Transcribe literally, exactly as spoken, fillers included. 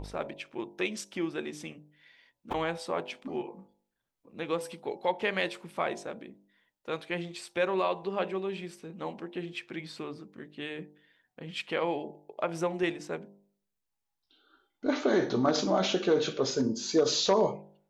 sabe? Tipo, tem skills ali, sim. Não é só, tipo, um negócio que qual- qualquer médico faz, sabe? Tanto que a gente espera o laudo do radiologista, não porque a gente é preguiçoso, porque a gente quer o- a visão dele, sabe? Perfeito, mas você não acha que é tipo assim, se é só